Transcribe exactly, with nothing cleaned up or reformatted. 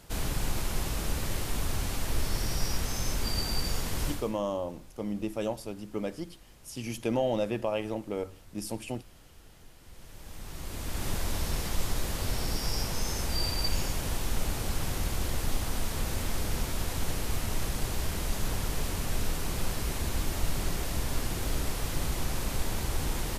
Comme, un, comme une défaillance diplomatique, si justement on avait par exemple des sanctions.